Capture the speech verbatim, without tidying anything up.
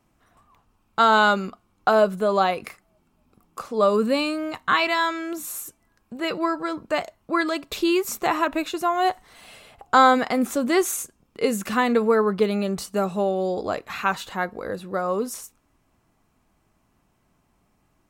um, of the, like, clothing items that were, re- that were, like, teased that had pictures on it. Um, and so this is kind of where we're getting into the whole, like, hashtag where's Rose.